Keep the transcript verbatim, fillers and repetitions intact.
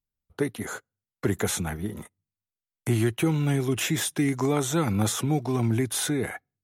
от этих прикосновений. Ее темные лучистые глаза на смуглом лице,